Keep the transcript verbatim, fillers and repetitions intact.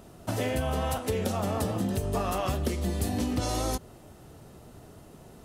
Ea, ea,